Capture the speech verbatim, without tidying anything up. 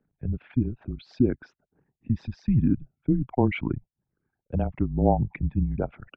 and the fifth or sixth he succeeded very partially, and after long continued effort.